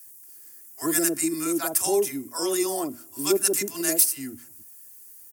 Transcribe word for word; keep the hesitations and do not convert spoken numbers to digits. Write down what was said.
We're going to be moved. I told you early on, look at the people next to you.